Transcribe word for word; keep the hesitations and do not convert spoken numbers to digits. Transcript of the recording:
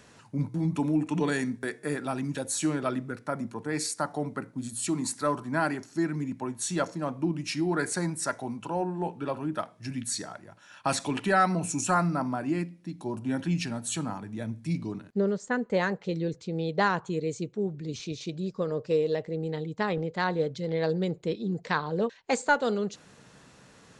Un punto molto dolente è la limitazione della libertà di protesta con perquisizioni straordinarie e fermi di polizia fino a dodici ore senza controllo dell'autorità giudiziaria. Ascoltiamo Susanna Marietti, coordinatrice nazionale di Antigone. Nonostante anche gli ultimi dati resi pubblici ci dicono che la criminalità in Italia è generalmente in calo, è stato annunciato